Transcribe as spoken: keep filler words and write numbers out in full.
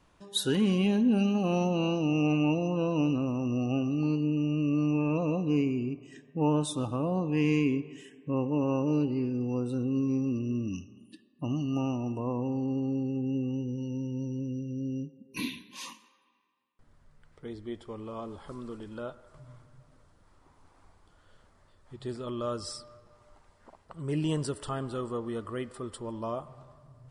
سيدنا محمد وصحبه وبارك وسلم أما بعد. Praise be to Allah, Alhamdulillah. It is Allah's millions of times over we are grateful to Allah